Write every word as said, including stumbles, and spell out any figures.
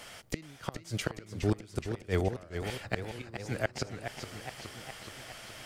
didn't concentrate on the beliefs the belief they were, they were, and he was an excellent, excellent, excellent, excellent.